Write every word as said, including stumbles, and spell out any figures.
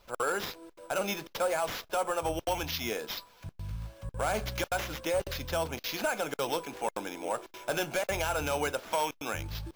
hers. I don't need to tell you how stubborn of a woman she is. Right? Gus is dead, she tells me she's not going to go looking for him anymore. And then bang, out of nowhere, the phone rings.